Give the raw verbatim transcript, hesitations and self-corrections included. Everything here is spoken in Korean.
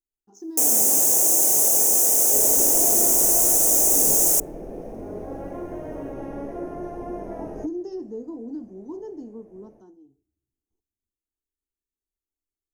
아침에 아 근데 내가 오늘 먹었는데 이걸 몰랐다니.